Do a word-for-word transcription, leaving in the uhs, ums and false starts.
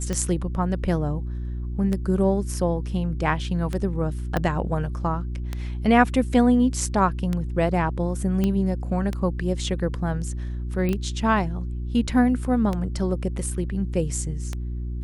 asleep upon the pillow when the good old soul came dashing over the roof about one o'clock, and after filling each stocking with red apples and leaving a cornucopia of sugar plums for each child, he turned for a moment to look at the sleeping faces,